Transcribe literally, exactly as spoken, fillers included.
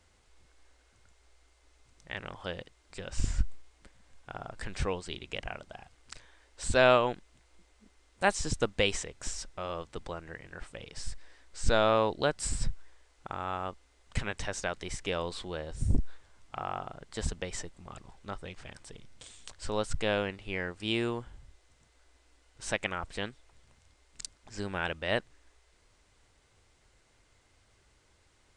And I'll hit just uh, Control Z to get out of that. So that's just the basics of the Blender interface. So let's uh, kind of test out these skills with uh, just a basic model, nothing fancy. So let's go in here, View, second option, zoom out a bit.